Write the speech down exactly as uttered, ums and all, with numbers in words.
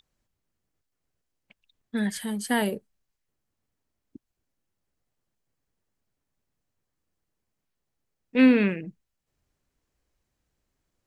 อ่าใช่ใช่อืม